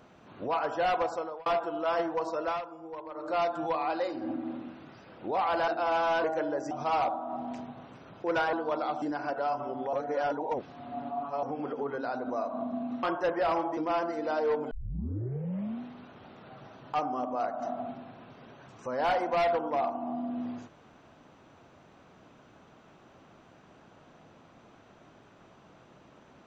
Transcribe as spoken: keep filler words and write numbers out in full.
وأجاب صلوات الله وسلامه وبركاته عليه وعلى آلك الذي هاب أولئك والعافين هداهم الله وقالوا هم الأولى الألباب من تبعهم بإيمان إلى يوم. أما بعد، فيا عباد الله،